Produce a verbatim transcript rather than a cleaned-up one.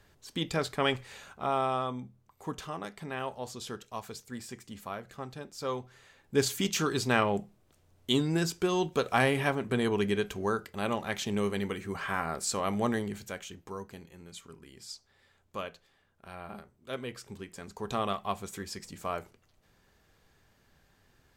Speed test coming. Um, Cortana can now also search Office three sixty-five content. So this feature is now in this build, but I haven't been able to get it to work, and I don't actually know of anybody who has. So I'm wondering if it's actually broken in this release. But uh, that makes complete sense. Cortana, Office three sixty-five.